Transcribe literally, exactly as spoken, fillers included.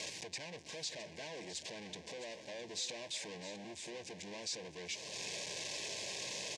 The town of Prescott Valley is planning to pull out all the stops for an all-new fourth of July celebration.